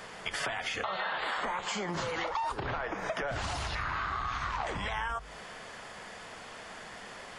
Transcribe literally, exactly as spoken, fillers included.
Faction. Faction, baby. Nice guy.